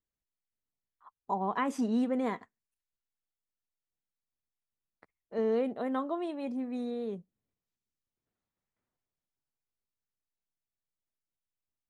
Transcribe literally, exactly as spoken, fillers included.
อ๋อไอฉีอีปะเนี่ยเอ้ยเอ้ยน้องก็มีวีทีวี